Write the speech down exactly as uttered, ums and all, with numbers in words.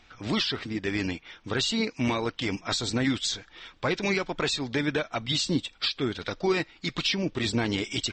Высших видов вины в России мало кем осознаются. Поэтому я попросил Дэвида объяснить, что это такое и почему признание этих